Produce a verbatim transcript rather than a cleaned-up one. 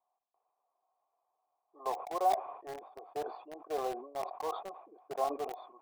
Locura es hacer siempre las mismas cosas esperando resultados.